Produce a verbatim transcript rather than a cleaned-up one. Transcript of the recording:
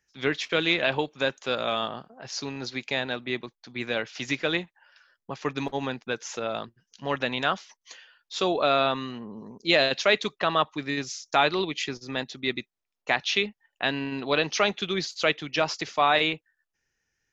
virtually. I hope that uh, as soon as we can, I'll be able to be there physically. But for the moment, that's uh, more than enough. So um, yeah, I try to come up with this title, which is meant to be a bit catchy. And what I'm trying to do is try to justify